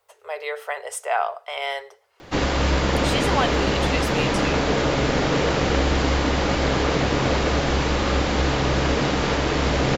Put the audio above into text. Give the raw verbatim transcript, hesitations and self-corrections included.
my dear friend Estelle, and she's the one who introduced me to